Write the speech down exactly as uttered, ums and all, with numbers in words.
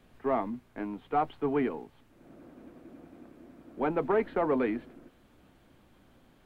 drum and stops the wheels. When the brakes are released,